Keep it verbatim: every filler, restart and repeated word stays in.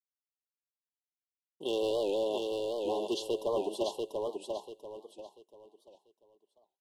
ما عنديش فكرة برضه بصراحة.